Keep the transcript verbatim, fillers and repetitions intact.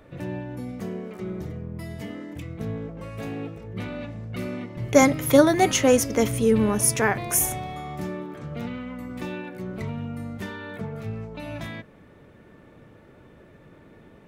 Then fill in the trays with a few more strokes.